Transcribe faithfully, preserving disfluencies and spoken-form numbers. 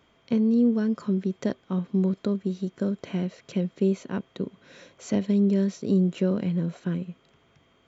anyone convicted of motor vehicle theft can face up to seven years in jail and a fine